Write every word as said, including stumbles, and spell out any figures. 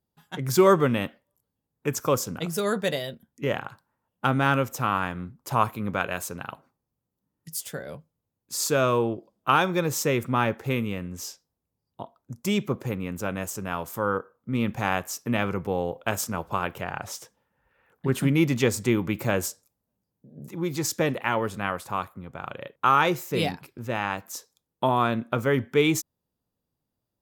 exorbitant. It's close enough. Exorbitant. Yeah. Amount of time talking about S N L. It's true. So I'm going to save my opinions, deep opinions on S N L for me and Pat's inevitable S N L podcast, which we need to just do because we just spend hours and hours talking about it. I think yeah. that on a very basic